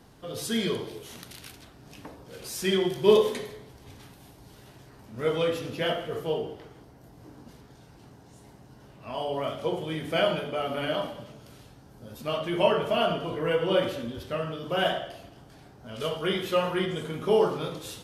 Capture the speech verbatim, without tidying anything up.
The seals, that sealed book, Revelation chapter four. All right, hopefully you found it by now. It's not too hard to find the book of Revelation. Just turn to the back. Now don't read, start reading the concordance.